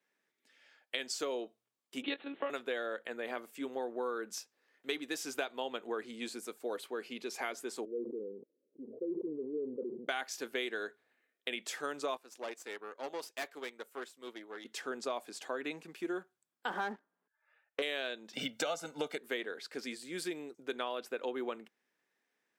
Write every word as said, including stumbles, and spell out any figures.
And so he gets in front of there and they have a few more words. Maybe this is that moment where he uses the Force, where he just has this awakening. He's facing the room, but he backs to Vader and he turns off his lightsaber, almost echoing the first movie where he turns off his targeting computer. Uh-huh. And he doesn't look at Vader's because he's using the knowledge that Obi-Wan